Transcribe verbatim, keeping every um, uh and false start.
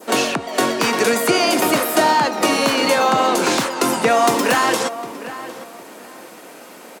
И друзей всех соберешь. С днем рождения!